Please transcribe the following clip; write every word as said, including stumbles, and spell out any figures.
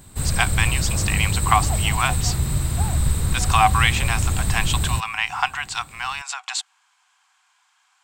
at venues and stadiums across the U S This collaboration has the potential to eliminate hundreds of millions of dis-